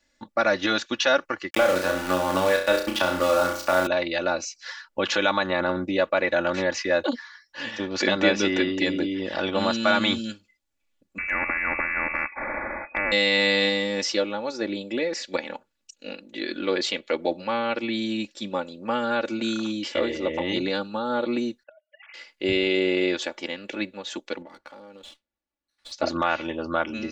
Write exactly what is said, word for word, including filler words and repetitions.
para yo escuchar, porque claro, o sea, no, no voy a estar escuchando danzal ahí a las ocho de la mañana un día para ir a la universidad. Estoy Te buscando entiendo, te entiendo. así algo más para mí. Mm, eh, si hablamos del inglés, bueno, mm, yo- lo de siempre, Bob Marley, Kimani Marley, ¿sabes? La Ok. familia Marley, eh, o sea, tienen ritmos súper bacanos, Los tal. Marley, los Marley,